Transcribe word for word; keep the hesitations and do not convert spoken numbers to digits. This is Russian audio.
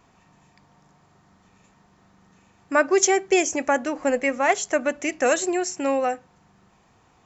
могучая песню по духу напевать чтобы ты тоже не уснула